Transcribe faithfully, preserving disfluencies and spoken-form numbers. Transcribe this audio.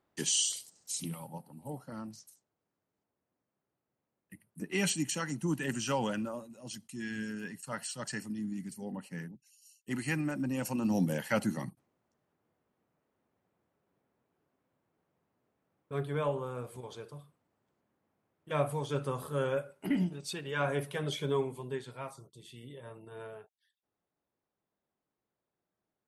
zie je al wat omhoog gaan. Ik, de eerste die ik zag, ik doe het even zo. En als ik, uh, ik vraag straks even opnieuw wie ik het woord mag geven. Ik begin met meneer Van den Homberg. Gaat u gang. Dankjewel, uh, voorzitter. Ja, voorzitter. Uh, het C D A heeft kennis genomen van deze raadsnotitie. En uh,